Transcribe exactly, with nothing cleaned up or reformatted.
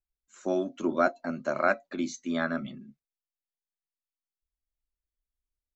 Fou trobat enterrat cristianament.